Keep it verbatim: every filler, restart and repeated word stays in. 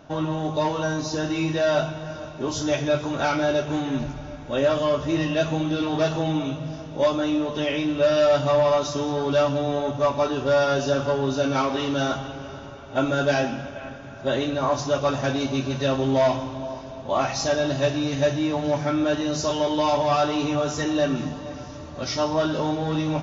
قولوا قولا سديدا يصلح لكم أعمالكم ويغفر لكم ذنوبكم ومن يطع الله ورسوله فقد فاز فوزا عظيما. أما بعد، فإن أصدق الحديث كتاب الله، وأحسن الهدي هدي محمد صلى الله عليه وسلم، وشر الأمور